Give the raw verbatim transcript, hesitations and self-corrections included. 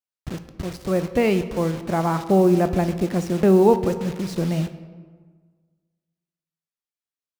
pues, por suerte y por el trabajo y la planificación que hubo, pues me fusioné.